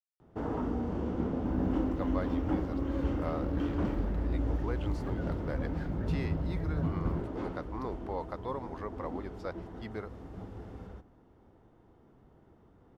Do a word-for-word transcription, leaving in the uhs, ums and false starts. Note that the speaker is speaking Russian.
компании Blizzard, League of Legends, ну и так далее. Те игры, ну, по которым уже проводится кибер